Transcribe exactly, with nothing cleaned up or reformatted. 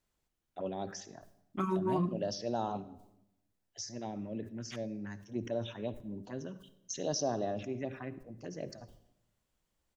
او العكس يعني. تمام. اه. والاسئله عن اسئله عن اقول لك مثلا هات لي ثلاث حاجات من كذا، اسئله سهله يعني، في ثلاث حاجات من كذا، يبقى